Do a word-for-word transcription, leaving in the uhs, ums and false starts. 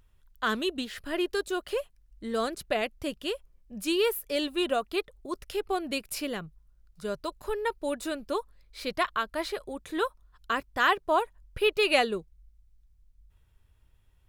আমি বিস্ফারিত চোখে লঞ্চপ্যাড থেকে জিএসএলভি রকেট উৎক্ষেপণ দেখছিলাম যতক্ষণ না পর্যন্ত সেটা আকাশে উঠল আর তারপর ফেটে গেল।